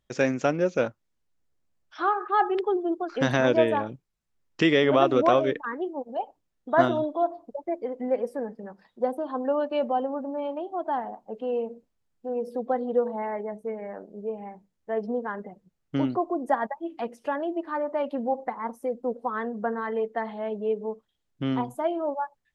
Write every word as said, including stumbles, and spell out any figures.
ऐसा इंसान जैसा। हाँ हाँ, बिल्कुल बिल्कुल इंसान अरे जैसा। यार, ठीक है, एक बात मतलब वो बताओ। इंसान ही होंगे, बस हाँ। उनको जैसे ले- सुनो सुनो, जैसे हम लोगों के बॉलीवुड में नहीं होता है कि कि सुपर हीरो है, जैसे ये है रजनीकांत है, हम्म। उसको कुछ ज्यादा ही एक्स्ट्रा नहीं दिखा देता है कि वो पैर से तूफान बना लेता है ये वो, हम्म। ऐसा ही होगा।